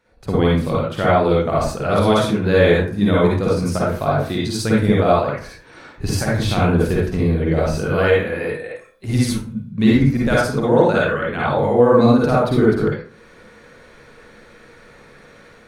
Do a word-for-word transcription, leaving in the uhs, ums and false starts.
to wing foot, travel across it. I was watching him today, you know, he does inside five feet, just thinking about like his second shot into fifteen at Augusta. Like, he's maybe the best in the world at it right now, or among the top two or three.